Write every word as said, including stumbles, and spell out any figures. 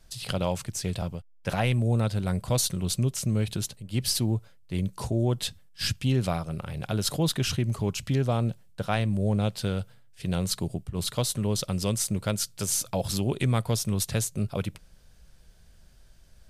die ich gerade aufgezählt habe, drei Monate lang kostenlos nutzen möchtest, gibst du den Code Spielwaren ein. Alles groß geschrieben, Code Spielwaren, drei Monate Finanzguru Plus kostenlos. Ansonsten, du kannst das auch so immer kostenlos testen, aber die